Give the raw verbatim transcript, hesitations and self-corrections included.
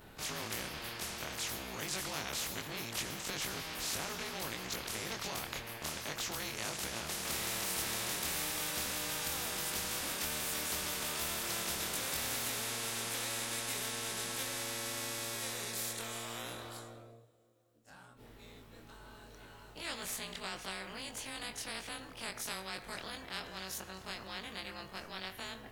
Thrown in. That's Raise a Glass with me, Jim Fisher, Saturday mornings at eight o'clock on X-Ray F M. You're listening to Wildflower Leads here on X-Ray F M, K X R Y Portland at one oh seven point one and ninety-one point one F M.